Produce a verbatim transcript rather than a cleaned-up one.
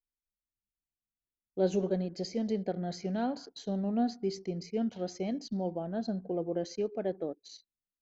Les organitzacions internacionals són unes distincions recents molt bones en col·laboració per a tots.